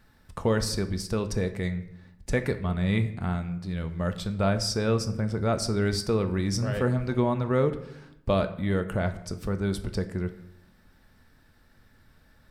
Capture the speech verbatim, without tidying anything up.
Of course, he'll be still taking ticket money and, you know, merchandise sales and things like that. So there is still a reason right. for him to go on the road. But you're correct, for those particular